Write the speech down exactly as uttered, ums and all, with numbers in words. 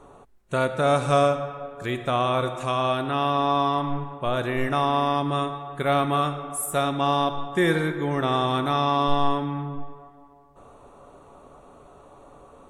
ततः कृतार्थानां परिणाम क्रम समाप्तिर्गुणानाम्